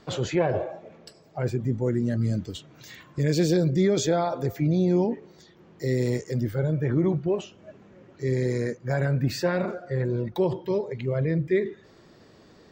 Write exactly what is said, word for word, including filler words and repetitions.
social a ese tipo de lineamientos. Y en ese sentido se ha definido eh, en diferentes grupos eh, garantizar el costo equivalente